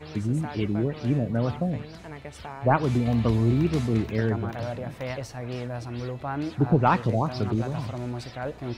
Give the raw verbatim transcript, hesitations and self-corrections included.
You idiot, you don't know a thing. That would be unbelievably arrogant. Because I could also be wrong.